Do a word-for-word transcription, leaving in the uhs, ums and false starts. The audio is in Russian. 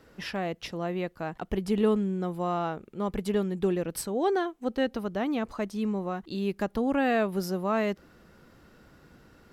лишает человека определенного, ну, определенной доли рациона вот этого, да, необходимого, и которая вызывает